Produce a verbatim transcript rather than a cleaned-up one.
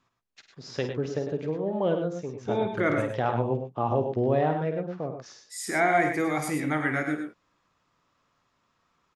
Tipo, cem por cento de um humano, assim, sabe? Pô, Tanto é que cara. a, ro a robô é a Megan Fox. se- Ah, então, assim, na verdade,